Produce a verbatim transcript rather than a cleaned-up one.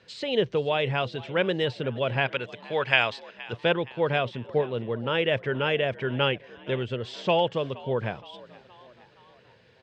scene at the White House, it's reminiscent of what happened at the courthouse, the federal courthouse in Portland, where night after night after night there was an assault on the courthouse.